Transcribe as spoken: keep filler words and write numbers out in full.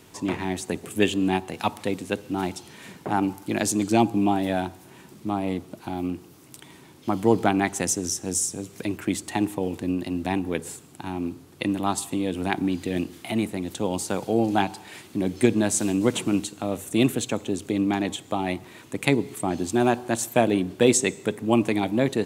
in your house, they provision that, they update it at night. Um, you know, as an example, my uh, my um, my broadband access has, has, has increased tenfold in, in bandwidth um, in the last few years without me doing anything at all. So all that, you know, goodness and enrichment of the infrastructure is being managed by the cable providers. Now that, that's fairly basic, but one thing I've noticed